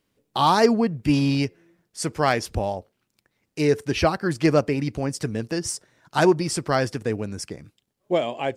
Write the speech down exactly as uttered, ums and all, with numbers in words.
I would be surprised, Paul, if the Shockers give up eighty points to Memphis. I would be surprised if they win this game. Well, I